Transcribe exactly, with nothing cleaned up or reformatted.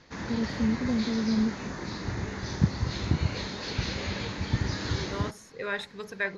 Parece muito bom, tô vendo. Nossa, eu acho que você vai